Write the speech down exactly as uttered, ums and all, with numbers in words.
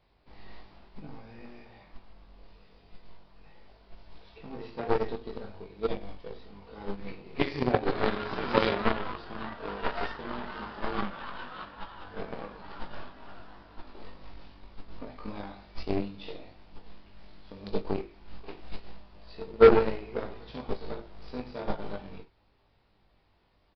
No, eh, cerchiamo di stare tutti tranquilli, eh? Cioè siamo calmi. Che si dà come si vince, sono da qui. Se vorrei, guarda, facciamo questo senza allarmi.